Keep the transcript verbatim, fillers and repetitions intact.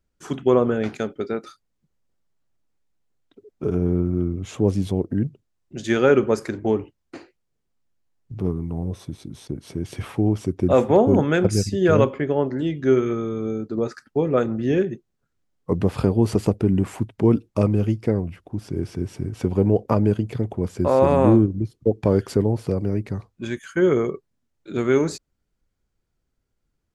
Football américain, peut-être. Euh, choisissons une. Je dirais le basketball. Ben non, c'est c'est- c'est- c'est- c'est faux, c'était le Ah bon, football même s'il y a la américain. plus grande ligue euh, de basketball, la N B A. Ah ben frérot, ça s'appelle le football américain. Du coup, c'est c'est- c'est- c'est vraiment américain, quoi. C'est c'est Ah, le, le sport par excellence américain. j'ai cru, euh, j'avais aussi